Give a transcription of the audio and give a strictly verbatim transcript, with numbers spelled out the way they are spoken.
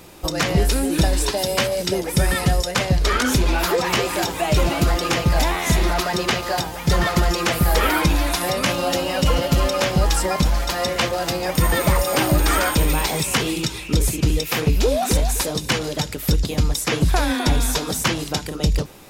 Over here, thirsty, baby, bring it over here. See my money maker, do my money maker. See my money maker, do my money maker. Everybody up here, what's up? Everybody up here, what's up? M I S E, Missy be a freak. Sex so good, I can freak you in my sleep. Ice on my sleeve, I can make a